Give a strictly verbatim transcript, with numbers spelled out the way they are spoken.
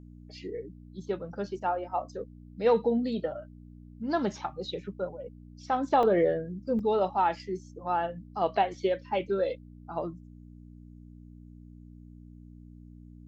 是一些文科学校也好，就没有公立的那么强的学术氛围。商校的人更多的话是喜欢呃办一些派对，然后